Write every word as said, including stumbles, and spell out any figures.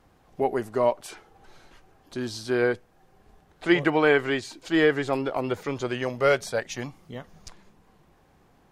what we've got is uh, three what? double aviaries, three aviaries on the on the front of the young bird section. Yeah.